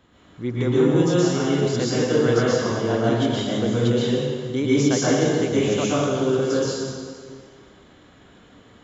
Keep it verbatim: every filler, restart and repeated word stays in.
With the movers hired to settle the rest of their luggage and furniture, they decided to take a short tour first